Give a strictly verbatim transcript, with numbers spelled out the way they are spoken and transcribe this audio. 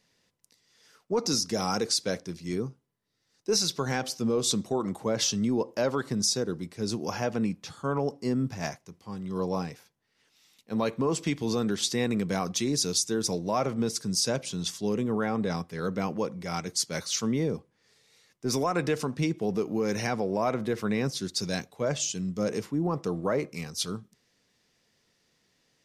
What does God expect of you? This is perhaps the most important question you will ever consider because it will have an eternal impact upon your life. And like most people's understanding about Jesus, there's a lot of misconceptions floating around out there about what God expects from you. There's a lot of different people that would have a lot of different answers to that question, but if we want the right answer,